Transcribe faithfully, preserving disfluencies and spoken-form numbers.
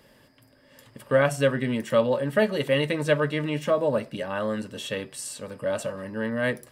If grass is ever giving you trouble, and frankly, if anything's ever giving you trouble, like the islands or the shapes or the grass aren't rendering right,